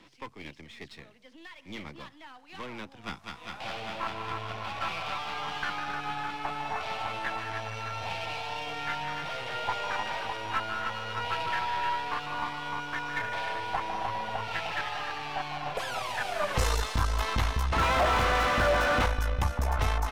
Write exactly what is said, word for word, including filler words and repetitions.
Spokój na tym świecie. Nie ma go. Wojna trwa.